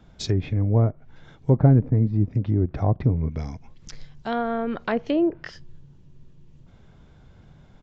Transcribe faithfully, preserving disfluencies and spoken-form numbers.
And what what kind of things do you think you would talk to him about? Um, I think